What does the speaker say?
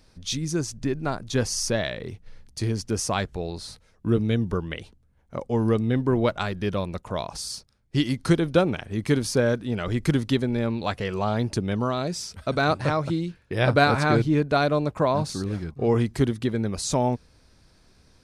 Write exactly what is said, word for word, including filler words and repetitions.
Jesus did not just say to his disciples, remember me, or remember what I did on the cross. He, he could have done that. He could have said, you know, he could have given them like a line to memorize about how he yeah, about how good. he had died on the cross. That's really good. Or he could have given them a song.